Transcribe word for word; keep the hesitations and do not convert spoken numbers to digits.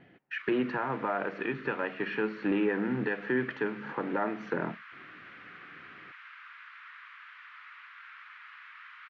Später war es österreichisches Lehen der Vögte von Landser.